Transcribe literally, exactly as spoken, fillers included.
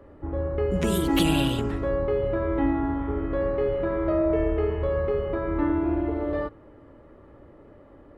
B game.